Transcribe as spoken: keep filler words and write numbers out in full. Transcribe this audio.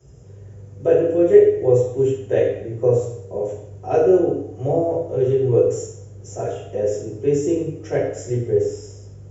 But the project was pushed back because of other more urgent works such as replacing track sleepers